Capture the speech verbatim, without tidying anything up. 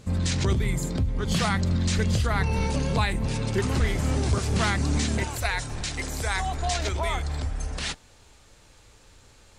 Release, retract, contract, life, decrease, refract, intact, exact, delete.